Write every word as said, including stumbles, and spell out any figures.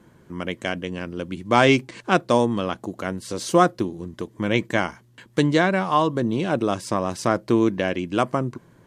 mereka dengan lebih baik atau melakukan sesuatu untuk mereka. Penjara Albany adalah salah satu dari delapan puluh